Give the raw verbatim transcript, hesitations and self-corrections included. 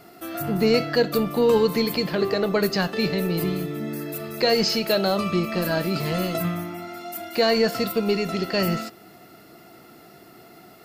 देखकर तुमको दिल की धड़कन बढ़ जाती है मेरी। क्या इसी का नाम बेकरारी है? क्या यह सिर्फ मेरे दिल का